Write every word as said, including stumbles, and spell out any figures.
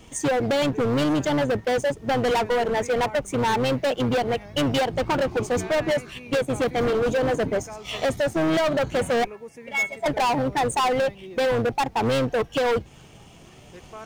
de veintiún mil millones de pesos, donde la gobernación aproximadamente invierte, invierte con recursos propios diecisiete mil millones de pesos. Esto es un logro que se da gracias al trabajo incansable de un departamento que hoy